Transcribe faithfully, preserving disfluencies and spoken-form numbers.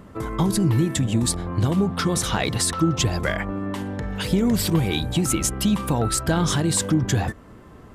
Also need to use normal cross-height screwdriver. Hero three uses T four star height screwdriver.